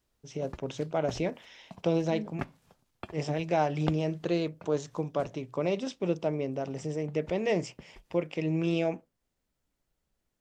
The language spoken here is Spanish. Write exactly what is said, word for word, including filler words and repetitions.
ansiedad por separación. Entonces hay como esa delgada línea entre pues compartir con ellos, pero también darles esa independencia, porque el mío